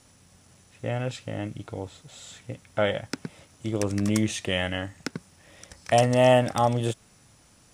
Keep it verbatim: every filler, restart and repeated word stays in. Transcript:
Scanner scan equals scan, oh yeah, equals new scanner, and then I'm just